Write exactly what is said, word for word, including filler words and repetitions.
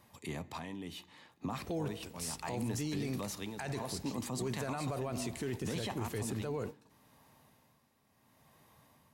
Eher peinlich. Macht euch euer eigenes Bild, was Ringe kosten und versucht herauszufinden, welche Art von Ring